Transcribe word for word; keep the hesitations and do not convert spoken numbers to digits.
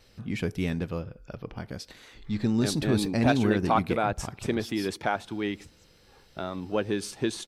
usually at the end of a of a podcast. You can listen and, to us anywhere Pastor Nick that you get about podcasts. Timothy this past week, um, what his his